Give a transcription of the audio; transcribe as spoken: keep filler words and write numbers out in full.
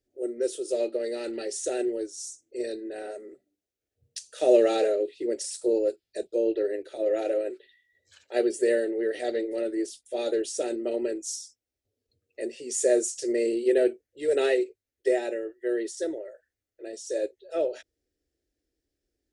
when this was all going on, my son was in um, Colorado. He went to school at, at Boulder in Colorado, and I was there, and we were having one of these father-son moments. And he says to me, you know, you and I, Dad, are very similar. And I said, oh,